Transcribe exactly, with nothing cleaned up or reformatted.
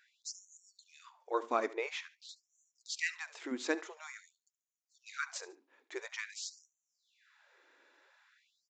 or Five Nations, extended through central New York, the Hudson to the Genesee.